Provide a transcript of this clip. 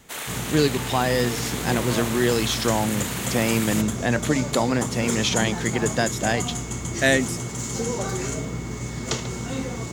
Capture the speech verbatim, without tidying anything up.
Really good players, and it was a really strong team and, and a pretty dominant team in Australian cricket at that stage. And